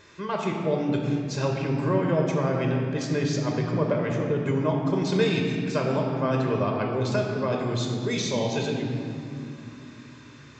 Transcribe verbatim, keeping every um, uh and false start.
Magic wand to help you grow your driving business and become a better instructor. Do not come to me, because I will not provide you with that. I will instead provide you with some resources that you